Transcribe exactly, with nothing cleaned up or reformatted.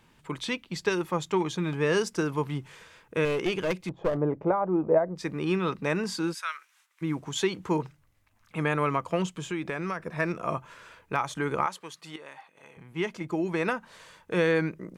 politik, i stedet for at stå i sådan et vadested, hvor vi øh, ikke rigtig tør melde klart ud, hverken til den ene eller den anden side, som vi jo kunne se på Emmanuel Macrons besøg i Danmark, at han og Lars Løkke Rasmussen, de er øh, virkelig gode venner. Øh,